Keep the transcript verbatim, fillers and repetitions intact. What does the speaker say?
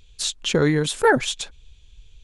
Show yours first.